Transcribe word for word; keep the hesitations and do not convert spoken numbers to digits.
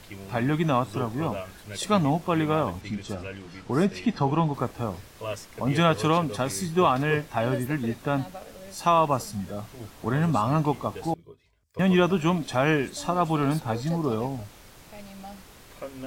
달력이 나왔더라고요. 시간 너무 빨리 가요, 진짜. 올해는 특히 더 그런 것 같아요. 언제나처럼 잘 쓰지도 않을 다이어리를 일단 사와봤습니다. 올해는 망한 것 같고, 내년이라도 좀 잘 살아보려는 다짐으로요.